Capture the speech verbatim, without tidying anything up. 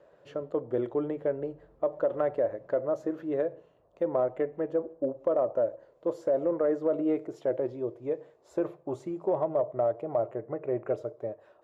तो बिल्कुल नहीं करनी। अब करना क्या है, करना सिर्फ ये है कि मार्केट में जब ऊपर आता है तो सेल ऑन राइज वाली एक स्ट्रेटजी होती है, सिर्फ उसी को हम अपना के मार्केट में ट्रेड कर सकते हैं।